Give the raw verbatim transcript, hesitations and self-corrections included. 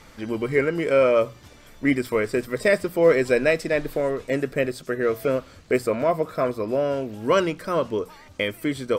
But here, let me uh read this for you. It says, Fantastic Four is a nineteen ninety-four independent superhero film based on Marvel Comics, a long-running comic book, and features the